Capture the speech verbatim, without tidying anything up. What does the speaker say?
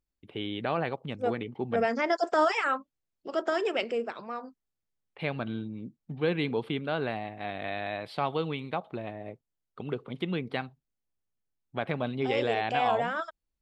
Thì đó là góc nhìn và Rồi, quan điểm của rồi mình. bạn thấy nó có tới không? Nó có tới như bạn kỳ vọng không? Theo mình, với riêng bộ phim đó là so với nguyên gốc là cũng được khoảng chín mươi phần trăm, và theo mình như vậy Ê, vậy là là nó cao rồi ổn. đó.